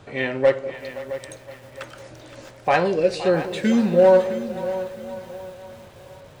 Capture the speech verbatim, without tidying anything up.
And right. Finally, let's learn two more